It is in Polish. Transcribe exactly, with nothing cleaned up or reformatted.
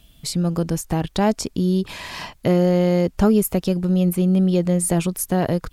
musimy go dostarczać i y, to jest tak jakby między innymi jeden z zarzutów,